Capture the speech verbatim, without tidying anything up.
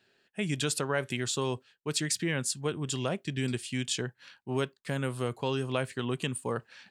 hey, you just arrived here, so what's your experience? What would you like to do in the future? What kind of uh, quality of life you're looking for?